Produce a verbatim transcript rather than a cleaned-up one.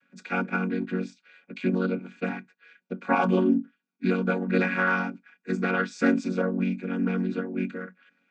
It's compound interest, a cumulative effect. The problem, you know, that we're going to have is that our senses are weak and our memories are weaker.